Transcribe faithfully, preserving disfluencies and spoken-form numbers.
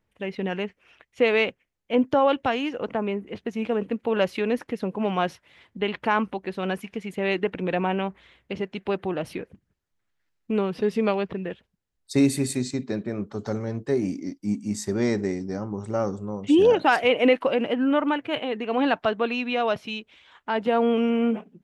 tradicionales, ¿se ve en todo el país o también específicamente en poblaciones que son como más del campo, que son así que sí se ve de primera mano ese tipo de población? No sé si me hago entender. Sí, sí, sí, sí, te entiendo totalmente y, y, y se ve de, de ambos lados, ¿no? O Sí, o sea, sea, en, en el, co- en- es normal que, eh, digamos, en La Paz, Bolivia o así, haya un,